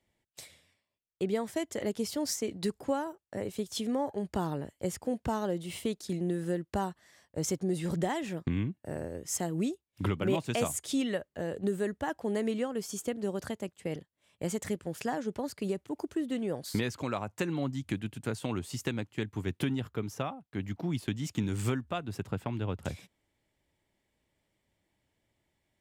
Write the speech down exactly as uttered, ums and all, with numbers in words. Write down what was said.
Eh bien, en fait, la question, c'est de quoi, euh, effectivement, on parle. Est-ce qu'on parle du fait qu'ils ne veulent pas euh, cette mesure d'âge ? mmh. euh, Ça, oui. Globalement, mais c'est ça. Est-ce qu'ils euh, ne veulent pas qu'on améliore le système de retraite actuel ? Et à cette réponse-là, je pense qu'il y a beaucoup plus de nuances. Mais est-ce qu'on leur a tellement dit que de toute façon, le système actuel pouvait tenir comme ça, que du coup, ils se disent qu'ils ne veulent pas de cette réforme des retraites ?